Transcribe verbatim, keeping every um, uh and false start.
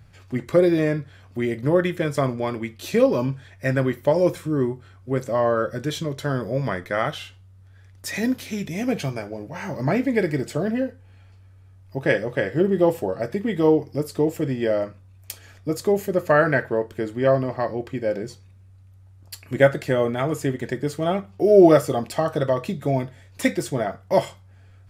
We put it in, we ignore defense on one, we kill him, and then we follow through with our additional turn. Oh my gosh. ten K damage on that one. Wow. Am I even going to get a turn here? Okay, okay. Who do we go for? I think we go, let's go for the, uh, let's go for the Fire Necro, because we all know how O P that is. We got the kill. Now let's see if we can take this one out. Oh, that's what I'm talking about. Keep going. Take this one out. Oh,